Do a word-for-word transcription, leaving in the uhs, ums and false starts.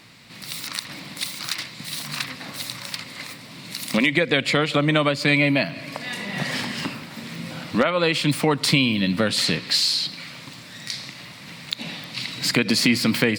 When you get there, church, let me know by saying amen. Amen. Revelation fourteen and verse six. It's good to see some faces.